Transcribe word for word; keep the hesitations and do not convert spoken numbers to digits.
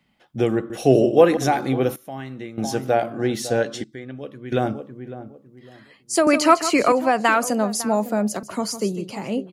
the report. What exactly were the findings of that research you've been, and what did we learn? What did we learn? So we talked to over a thousand of small firms across the U K.